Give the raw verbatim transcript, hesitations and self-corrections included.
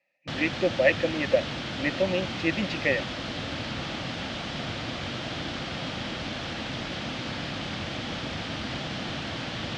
brake ᱫᱚ ᱵᱟᱭ ᱠᱟᱹᱢᱤᱭᱮᱫᱟ ᱱᱤᱛᱚᱝ ᱤᱧ ᱪᱮᱫ ᱤᱧ ᱪᱤᱠᱟᱹᱭᱟ